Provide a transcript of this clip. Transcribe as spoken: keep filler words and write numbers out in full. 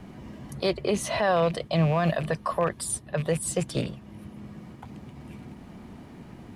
It is held in one of the courts of the city.